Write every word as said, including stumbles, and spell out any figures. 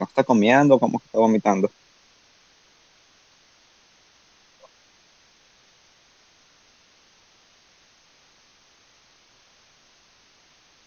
no está comiendo, como que está vomitando.